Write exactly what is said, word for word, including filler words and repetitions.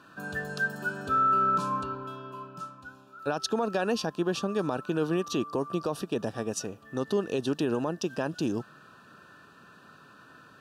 রাজকুমার গানে শাকিবের সঙ্গে মার্কিন অভিনেত্রী কোর্টনি কফিকে দেখা গেছে। নতুন এ জুটির রোমান্টিক গানটি